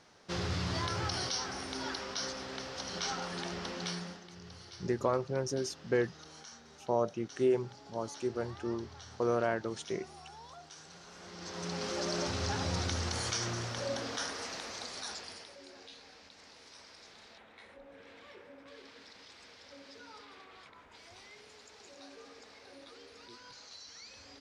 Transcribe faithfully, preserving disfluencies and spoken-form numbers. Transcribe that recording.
The conference's bid for the game was given to Colorado State.